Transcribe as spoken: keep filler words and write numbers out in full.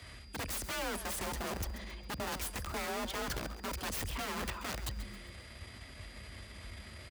To experience the sentiment, it makes the clown gentle with its coward heart.